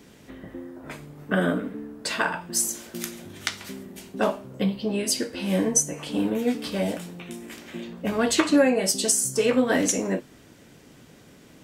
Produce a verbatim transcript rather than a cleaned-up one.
um, tops. Oh, and you can use your pins that came in your kit. And what you're doing is just stabilizing the